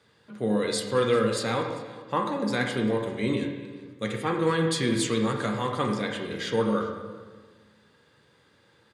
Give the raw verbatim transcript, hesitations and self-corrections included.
Singapore is further south. Hong Kong is actually more convenient. Like if I'm going to Sri Lanka, Hong Kong is actually a shorter